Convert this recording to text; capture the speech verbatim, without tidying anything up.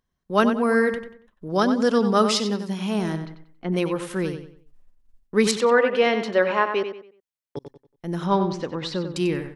One word, one little motion of the hand, and they were free. Restored again to their happy and the homes that were so dear.